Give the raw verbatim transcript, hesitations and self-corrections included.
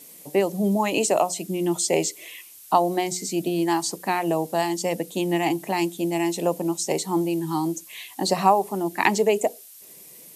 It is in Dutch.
beeld. Hoe mooi is het als ik nu nog steeds oude mensen zie die naast elkaar lopen. En ze hebben kinderen en kleinkinderen. En ze lopen nog steeds hand in hand. En ze houden van elkaar. En ze weten